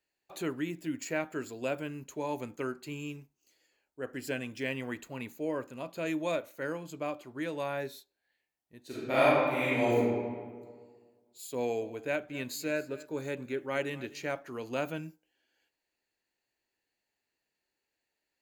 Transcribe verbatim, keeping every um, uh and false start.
to read through chapters eleven, twelve, and thirteen, representing January twenty-fourth, and I'll tell you what, Pharaoh's about to realize it's about game over. So with that being said, let's go ahead and get right into chapter eleven.